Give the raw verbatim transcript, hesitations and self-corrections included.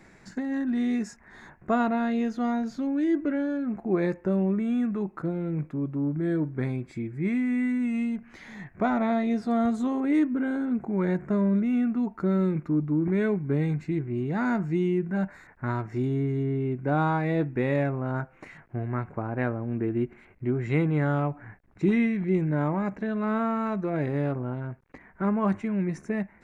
feliz. Paraíso azul e branco, é tão lindo o canto do meu bem te vi. Paraíso azul e branco, é tão lindo o canto do meu bem te vi. A vida, a vida é bela, uma aquarela, um delírio genial, divinal atrelado a ela. A morte um mistério